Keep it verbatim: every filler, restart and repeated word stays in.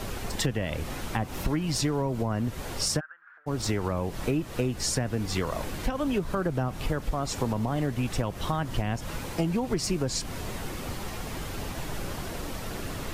today at three oh one, seven four zero, eight eight seven zero. Tell them you heard about Care Plus from a Minor Detail podcast, and you'll receive a